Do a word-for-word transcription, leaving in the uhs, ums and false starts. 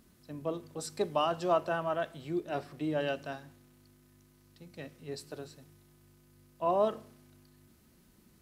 Simple. उसके बाद जो आता है हमारा यू एफ डी आ जाता है, ठीक है, ये इस तरह से। और